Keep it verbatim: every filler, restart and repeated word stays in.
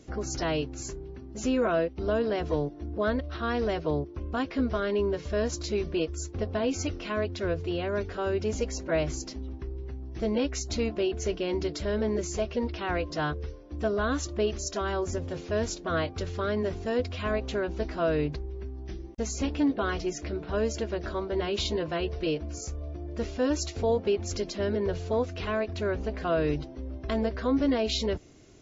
states zero, low level, one, high level. By combining the first two bits, the basic character of the error code is expressed. The next two beats again determine the second character. The last beat styles of the first byte define the third character of the code. The second byte is composed of a combination of eight bits. The first four bits determine the fourth character of the code. And the combination of